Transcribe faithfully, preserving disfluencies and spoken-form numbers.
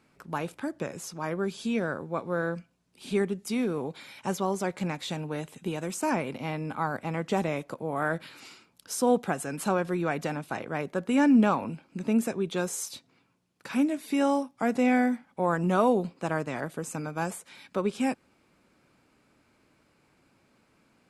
life purpose, why we're here, what we're here to do, as well as our connection with the other side and our energetic or soul presence, however you identify, right? That the unknown, the things that we just kind of feel are there or know that are there for some of us, but we can't